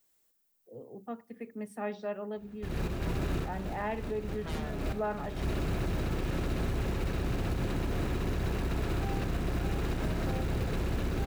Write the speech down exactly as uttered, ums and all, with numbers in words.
Iıı, ufak tefek mesajlar alabiliyorsun. Yani eğer böyle gözünü kulağını açık